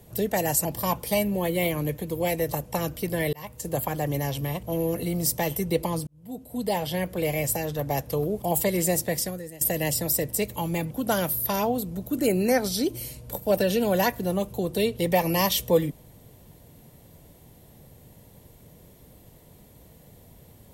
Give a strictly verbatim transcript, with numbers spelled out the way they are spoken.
Puis elle, on prend plein de moyens. On n'a plus le droit d'être à tant de pieds d'un lac, de faire de l'aménagement. On, les municipalités dépensent beaucoup d'argent pour les rinçages de bateaux. On fait les inspections des installations septiques. On met beaucoup d'emphase, beaucoup d'énergie pour protéger nos lacs. Puis de notre côté, les bernaches polluent.